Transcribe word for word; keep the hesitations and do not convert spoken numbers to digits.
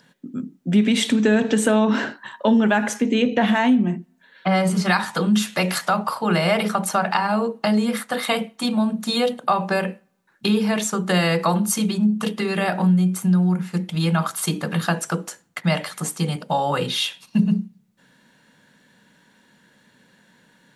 Wie bist du dort so unterwegs bei dir daheim? Äh, es ist recht unspektakulär. Ich habe zwar auch eine Lichterkette montiert, aber eher so den ganzen Winter durch und nicht nur für die Weihnachtszeit. Aber ich habe jetzt gerade gemerkt, dass die nicht an ist.